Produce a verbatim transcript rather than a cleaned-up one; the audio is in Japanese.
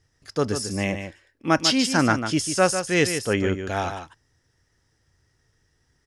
行くとですね、まあ、小さな喫茶スペースというか、